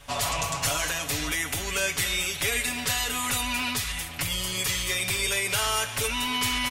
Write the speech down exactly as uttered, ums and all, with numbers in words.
கடவுளே உலகில் எழுந்தருளும் நீதியை நிலைநாட்டும்